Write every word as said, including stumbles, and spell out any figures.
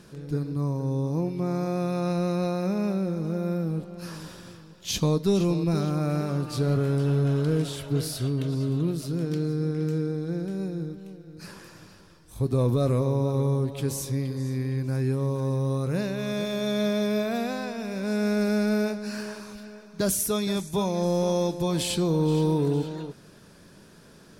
نامرد چادر و مجرش بسوزه، خدا برا کسی نیاره دستای باباشو